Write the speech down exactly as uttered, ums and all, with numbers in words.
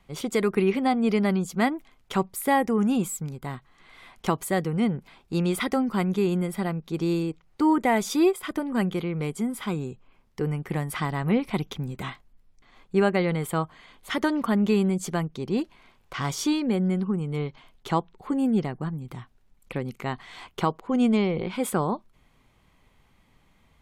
실제로 그리 흔한 일은 아니지만 겹사돈이 있습니다. 겹사돈은 이미 사돈 관계에 있는 사람끼리 또다시 사돈 관계를 맺은 사이 또는 그런 사람을 가리킵니다. 이와 관련해서 사돈 관계에 있는 집안끼리 다시 맺는 혼인을 겹혼인이라고 합니다. 그러니까 겹혼인을 해서